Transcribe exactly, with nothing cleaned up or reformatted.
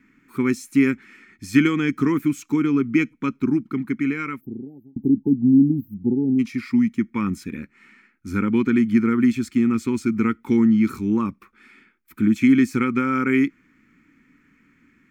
в хвосте. Зеленая кровь ускорила бег по трубкам капилляров, разом приподнялись бронечешуйки панциря. Заработали гидравлические насосы драконьих лап. Включились радары.